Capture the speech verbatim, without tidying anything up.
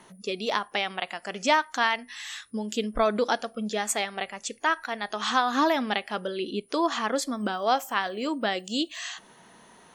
Jadi apa yang mereka kerjakan, mungkin produk ataupun jasa yang mereka ciptakan, atau hal-hal yang mereka beli itu harus membawa value bagi